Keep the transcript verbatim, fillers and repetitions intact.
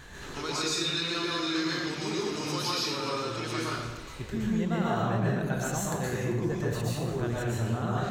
On va essayer de les garder les mêmes pour nous, on va sur tous les fans. Et puis, il y a même absent, avec beaucoup d'adaptation pour l'examen.